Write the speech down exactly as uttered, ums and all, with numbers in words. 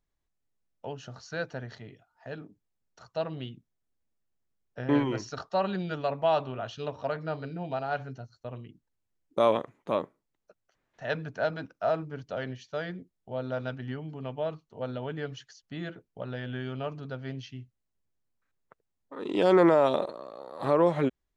او شخصيه تاريخيه. حلو. تختار مين؟ آه امم بس اختار لي من الاربعه دول، عشان لو خرجنا منهم انا عارف انت هتختار مين. طبعا طبعا. تحب تقابل ألبرت أينشتاين ولا نابليون بونابرت ولا ويليام شكسبير ولا ليوناردو دافنشي؟ يعني انا هروح